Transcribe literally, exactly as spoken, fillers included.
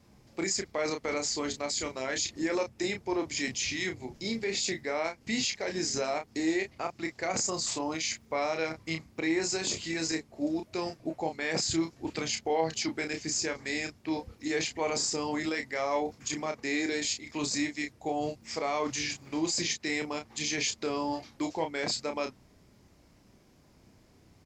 principais operações nacionais e ela tem por objetivo investigar, fiscalizar e aplicar sanções para empresas que executam o comércio, o transporte, o beneficiamento e a exploração ilegal de madeiras, inclusive com fraudes no sistema de gestão do comércio da madeira.